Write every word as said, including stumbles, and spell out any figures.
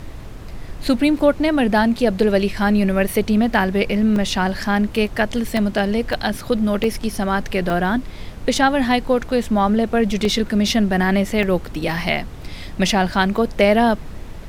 Supreme court ने मर्दान की अब्दुल वली Khan university में तालिबे इल्म मशाल खान के कत्ल से मुतल्लिक अज़ खुद नोटिस की समाअत के दौरान पेशावर हाई कोर्ट को इस मामले पर जुडिशल कमीशन बनाने से रोक दिया है। मशाल खान को तेरह